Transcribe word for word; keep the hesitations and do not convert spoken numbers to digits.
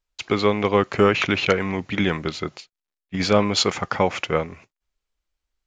Insbesondere kirchlicher Immobilienbesitz, dieser müsse verkauft werden.